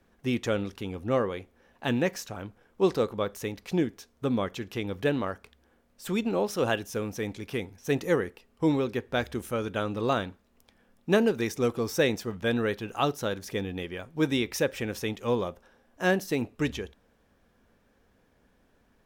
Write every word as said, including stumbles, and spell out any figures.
the eternal king of Norway, and next time we'll talk about Saint Knut, the martyred king of Denmark. Sweden also had its own saintly king, Saint Erik, whom we'll get back to further down the line. None of these local saints were venerated outside of Scandinavia, with the exception of Saint Olav and Saint Bridget.